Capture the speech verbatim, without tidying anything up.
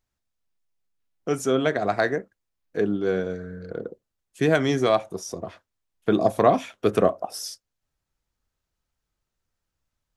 بس اقول لك على حاجه، ال- فيها ميزه واحده الصراحه، في الافراح بترقص.